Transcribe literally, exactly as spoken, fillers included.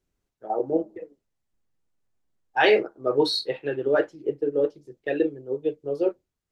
او ممكن. ايوه، ما بص، احنا دلوقتي انت دلوقتي بتتكلم من وجهة نظر